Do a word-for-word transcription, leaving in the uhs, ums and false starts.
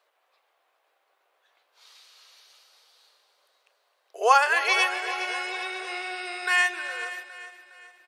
وإن